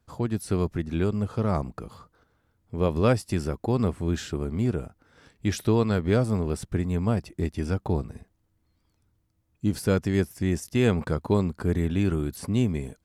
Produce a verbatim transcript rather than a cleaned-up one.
находится в определенных рамках, во власти законов высшего мира, и что он обязан воспринимать эти законы. И в соответствии с тем, как он коррелирует с ними,